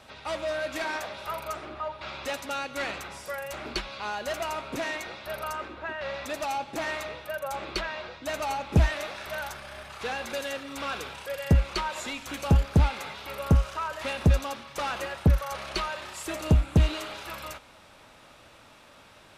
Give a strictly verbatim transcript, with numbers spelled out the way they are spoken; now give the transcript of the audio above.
Overdrive, over, over. That's my grace. I live off pain, live off pain, live off pain, live off pain, live off pain. Just been in Molly, she keep on calling, can't feel my body, super villain.